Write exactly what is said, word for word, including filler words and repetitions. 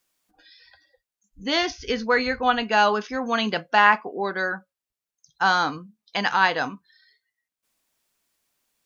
This is where you're going to go if you're wanting to back order um, an item.